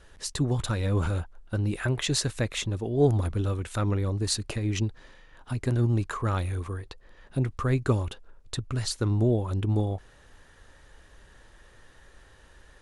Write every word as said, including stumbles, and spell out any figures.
as to what I owe her, and the anxious affection of all my beloved family on this occasion, I can only cry over it, and pray God to bless them more and more.